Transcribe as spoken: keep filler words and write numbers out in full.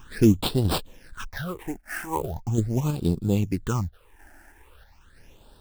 who cares? I don't think sure why it may be done.